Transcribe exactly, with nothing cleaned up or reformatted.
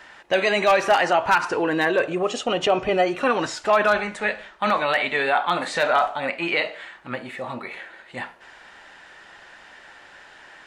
There we go then, guys, that is our pasta all in there. Look, you just want to jump in there, you kind of want to skydive into it. I'm not going to let you do that. I'm going to serve it up, I'm going to eat it and make you feel hungry. Yeah.